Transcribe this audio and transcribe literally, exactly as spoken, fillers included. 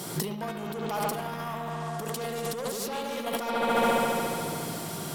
Demônio do patrão, porque nem todos saem no patrão.